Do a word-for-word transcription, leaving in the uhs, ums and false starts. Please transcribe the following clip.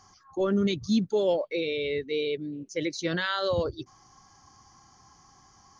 con un equipo eh, de seleccionado y